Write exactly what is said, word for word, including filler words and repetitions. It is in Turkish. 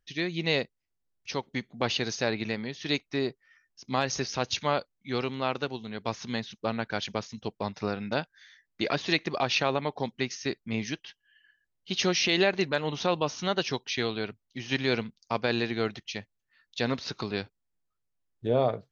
getiriyor. Yine çok büyük bir başarı sergilemiyor. Sürekli maalesef saçma yorumlarda bulunuyor basın mensuplarına karşı basın toplantılarında. Bir sürekli bir aşağılama kompleksi mevcut. Hiç hoş şeyler değil. Ben ulusal basına da çok şey oluyorum. Üzülüyorum haberleri gördükçe. Canım sıkılıyor. Ya